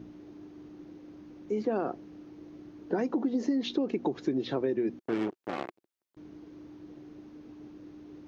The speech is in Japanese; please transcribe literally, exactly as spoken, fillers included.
え、じゃあ、外国人選手とは結構普通に喋るというか。